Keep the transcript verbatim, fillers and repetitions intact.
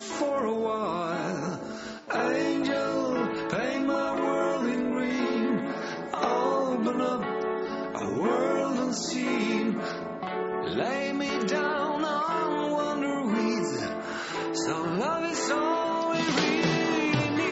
for a while. Angel, paint my world in green. Open up a world unseen. Lay me down on wonder weeds. So love is all we need.